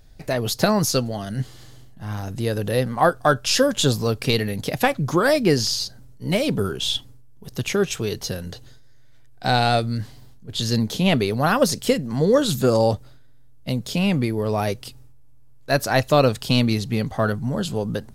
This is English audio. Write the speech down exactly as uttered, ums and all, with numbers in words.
I was telling someone uh, the other day, our, our church is located in, in fact, Greg is neighbors with the church we attend, um, which is in Canby. And when I was a kid, Mooresville and Canby were like, that's, I thought of Canby as being part of Mooresville, but